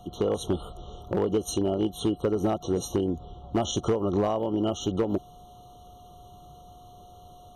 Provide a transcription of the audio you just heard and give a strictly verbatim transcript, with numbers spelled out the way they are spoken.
I to je osmeh ovoj djeci na licu i kada znate da ste im našli krov nad glavom i našli dom